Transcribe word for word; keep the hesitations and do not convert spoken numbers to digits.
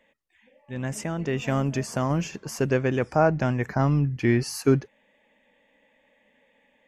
La nation des gens du singe se développa dans le Kham du Sud.